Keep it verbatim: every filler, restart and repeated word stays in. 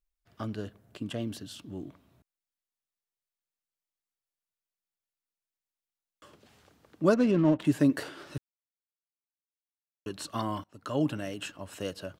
under King James's rule. Whether or not you think the are the golden age of theatre,